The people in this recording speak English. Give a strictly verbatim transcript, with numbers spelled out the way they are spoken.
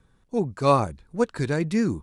Oh God, what could I do?